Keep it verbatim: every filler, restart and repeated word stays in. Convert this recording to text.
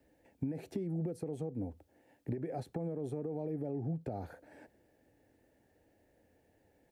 Nechtějí vůbec rozhodnout. Kdyby aspoň rozhodovali ve lhůtách.